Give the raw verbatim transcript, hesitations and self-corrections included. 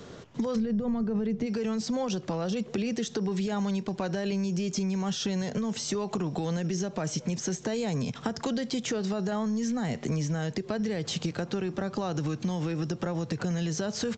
Возле дома, говорит Игорь, он сможет положить плиты, чтобы в яму не попадали ни дети, ни машины, но всю округу он обезопасить не в состоянии. Откуда течет вода, он не знает. Не знают и подрядчики, которые прокладывают новые водопровод и канализацию в